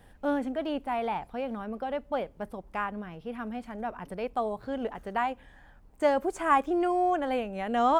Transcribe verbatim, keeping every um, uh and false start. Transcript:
เออฉันก็ดีใจแหละเพราะอย่างน้อยมันก็ได้เปิดประสบการณ์ใหม่ที่ทำให้ฉันแบบอาจจะได้โตขึ้นหรืออาจจะได้เจอผู้ชายที่นู่นอะไรอย่างเงี้ยเนอะ